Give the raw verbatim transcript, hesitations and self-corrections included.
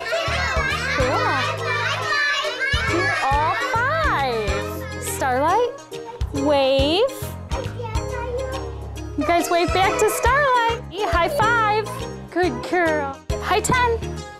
Cool. Do all five. Starlight, wave. You guys wave back to Starlight. High five. Good girl. High ten.